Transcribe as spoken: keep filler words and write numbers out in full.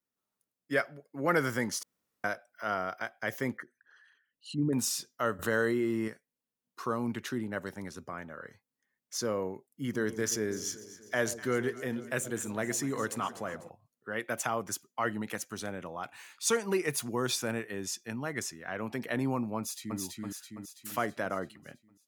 Yeah. One of the things that uh, I, I think humans are very prone to treating everything as a binary. So either this is as good in, as it is in Legacy, or it's not playable, right? That's how this argument gets presented a lot. Certainly it's worse than it is in Legacy. I don't think anyone wants to, wants to, wants to fight that argument.